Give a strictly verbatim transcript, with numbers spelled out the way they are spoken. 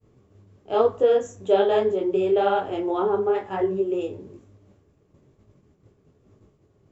Altez, Jalan Jendela and Mohamed Ali Lane